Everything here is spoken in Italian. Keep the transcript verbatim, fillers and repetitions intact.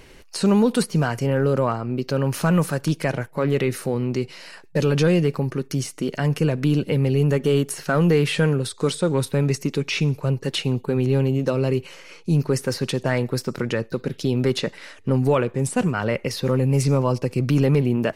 Sono molto stimati nel loro ambito, non fanno fatica a raccogliere i fondi. Per la gioia dei complottisti, anche la Bill e Melinda Gates Foundation lo scorso agosto ha investito cinquantacinque milioni di dollari in questa società e in questo progetto. Per chi invece non vuole pensar male, è solo l'ennesima volta che Bill e Melinda